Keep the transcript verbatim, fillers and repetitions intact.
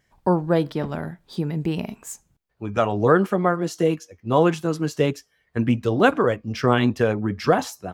or regular human beings. We've got to learn from our mistakes, acknowledge those mistakes, and be deliberate in trying to redress them.